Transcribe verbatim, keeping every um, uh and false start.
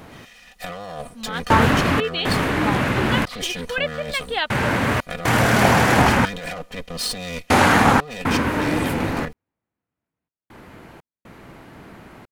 at all to encourage Christian pluralism at all. Trying to help people see really a joy in